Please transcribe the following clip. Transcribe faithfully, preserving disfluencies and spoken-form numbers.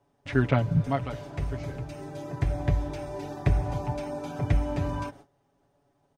For your time. My pleasure. Appreciate it.